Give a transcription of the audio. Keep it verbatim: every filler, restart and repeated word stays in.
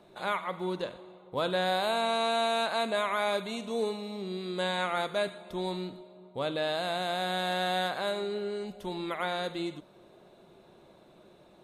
أعبد ولا أنا عابد ما عبدتم ولا أنتم عابدون